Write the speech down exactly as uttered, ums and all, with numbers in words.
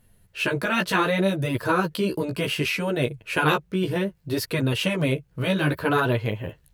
शंकराचार्य ने देखा कि उनके शिष्यों ने शराब पी है जिसके नशे में वे लड़खड़ा रहे हैं।